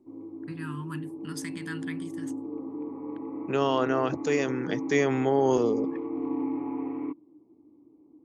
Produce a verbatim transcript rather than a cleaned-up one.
Pero bueno, no sé qué tan tranqui estás. No, no, estoy en, estoy en mood